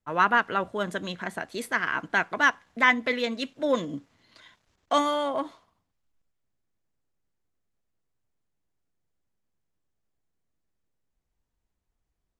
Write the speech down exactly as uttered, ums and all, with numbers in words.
ว่าแบบเราควรจะมีภาษาที่สามแต่ก็แบบดันไปเรียนญี่ปุ่นโอ้